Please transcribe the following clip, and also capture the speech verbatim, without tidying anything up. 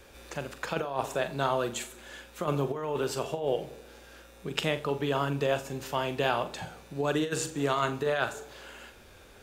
kind of cut off that knowledge from the world as a whole. We can't go beyond death and find out what is beyond death.